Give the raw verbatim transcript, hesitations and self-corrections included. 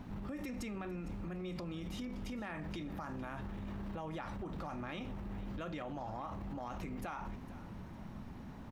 เฮ้ยจริงๆมันมันมีตรงนี้ที่ที่แมงกินฟันนะเราอยากอุดก่อนไหมแล้วเดี๋ยวหมอหมอถึงจะ